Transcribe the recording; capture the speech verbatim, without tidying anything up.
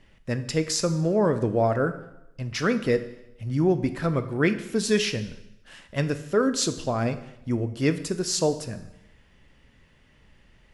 Then take some more of the water and drink it, and you will become a great physician. And the third supply you will give to the Sultan.